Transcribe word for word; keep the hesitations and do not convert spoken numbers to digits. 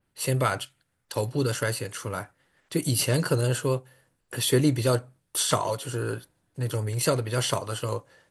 先把头部的衰减出来。就以前可能说呃学历比较少，就是那种名校的比较少的时候，